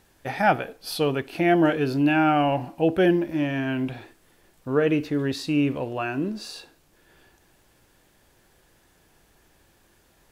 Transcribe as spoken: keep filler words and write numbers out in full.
I have it. So the camera is now open and ready to receive a lens.